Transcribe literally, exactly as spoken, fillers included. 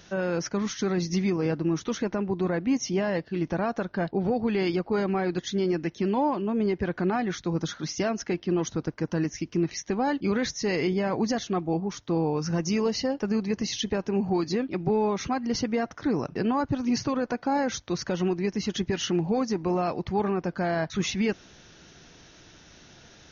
Скажу шчыра, здзівіла. Я думаю, што ж я там буду рабіць? Я, як літаратарка, увогуле, якое маю дачыненне да кіно, но мяне пераканалі, што гэта ж хрысціянскае кіно, што это каталіцкі кінафестываль. І ўрэшце я удзячна Богу, што згадзілася тады ў две тысячы пятым годзе, бо шмат для сябе адкрыла. Ну а перадгісторыя такая, што, скажам, у две тысячы першым годзе была утворана такая сусветная